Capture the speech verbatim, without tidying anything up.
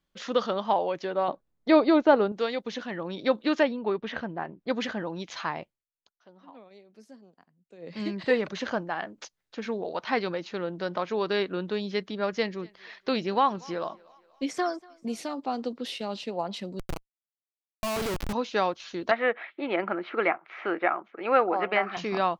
出的很好，我觉得又又在伦敦，又不是很容易，又又在英国，又不是很难，又不是很容易猜，很好。很容易，不是很难。对，嗯，对，也不是很难。就是我，我太久没去伦敦，导致我对伦敦一些地标建筑都已经忘记了。你上你上班都不需要去，完全不。哦，有时候需要去，但是一年可能去个两次这样子，因为我这边去要